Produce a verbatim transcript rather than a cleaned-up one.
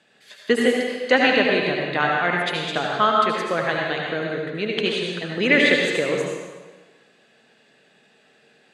Visit w w w dot art of change dot com to explore how you might grow your communication and leadership skills